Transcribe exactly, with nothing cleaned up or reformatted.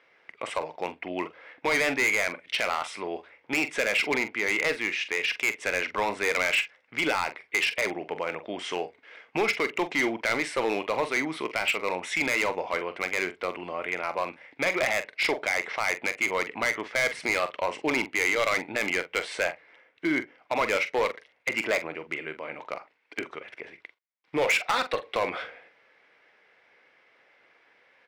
A szavakon túl. Mai vendégem Cseh László, négyszeres olimpiai ezüst és kétszeres bronzérmes, világ- és Európa-bajnok úszó. Most, hogy Tokió után visszavonult a hazai úszótársadalom színe, java hajolt meg előtte a Duna arénában. Meg lehet, sokáig fájt neki, hogy Michael Phelps miatt az olimpiai arany nem jött össze. Ő a magyar sport egyik legnagyobb élő bajnoka. Ő következik. Nos, átadtam